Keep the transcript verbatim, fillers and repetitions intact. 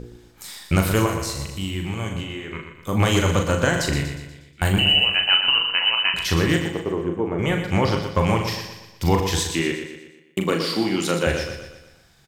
на фрилансе. И многие мои работодатели, они к человеку, который в любой момент может помочь творчески небольшую задачу.